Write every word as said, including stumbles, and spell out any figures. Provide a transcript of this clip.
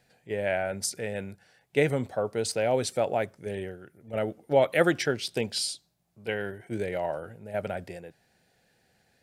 Yeah, and and gave them purpose. They always felt like they're when I well every church thinks they're who they are and they have an identity.